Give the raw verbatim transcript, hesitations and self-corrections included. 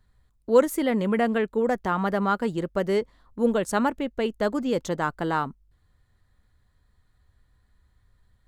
ஒரு சில நிமிடங்கள் கூட தாமதமாக இருப்பது உங்கள் சமர்ப்பிப்பை தகுதியற்றதாக்கலாம்.